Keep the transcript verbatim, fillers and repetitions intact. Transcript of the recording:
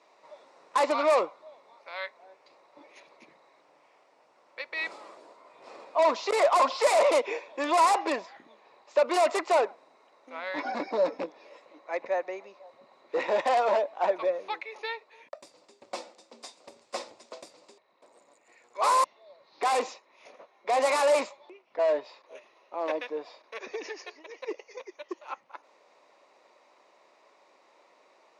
Eyes on the road. Sorry. Beep beep. Oh shit! Oh shit! This is what happens. Stop being on TikTok. Sorry. iPad baby. iPad. What the fuck you say? Oh. Guys, guys, I got laced. Guys, I don't like this.